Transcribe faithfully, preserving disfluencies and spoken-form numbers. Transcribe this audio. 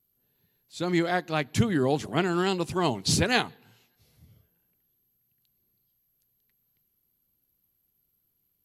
Some of you act like two-year-olds running around the throne. Sit down.